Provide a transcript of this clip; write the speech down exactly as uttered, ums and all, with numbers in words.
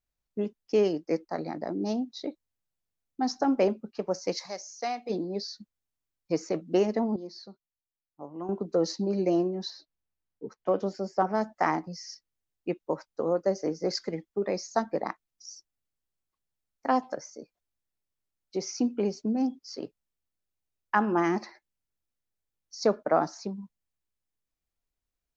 expliquei detalhadamente, mas também porque vocês recebem isso, receberam isso ao longo dos milênios, por todos os avatares e por todas as escrituras sagradas. Trata-se de simplesmente amar seu próximo